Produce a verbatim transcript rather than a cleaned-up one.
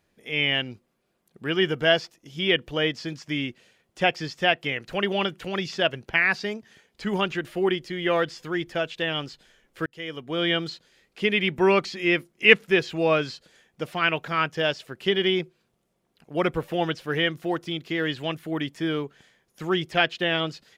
and really the best he had played since the Texas Tech game. twenty-one of twenty-seven passing, two hundred forty-two yards, three touchdowns for Caleb Williams. Kennedy Brooks, if if this was the final contest for Kennedy, what a performance for him. fourteen carries, one forty-two, three touchdowns.